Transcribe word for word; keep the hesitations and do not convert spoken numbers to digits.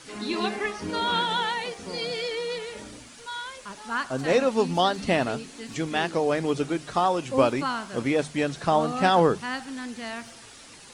You are precisely a native of Montana, June McElwain was a good college buddy of E S P N's Colin Cowherd.